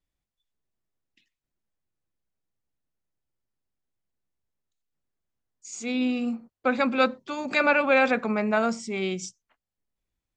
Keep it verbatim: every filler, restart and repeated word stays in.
Sí, por ejemplo, ¿tú qué me hubieras recomendado si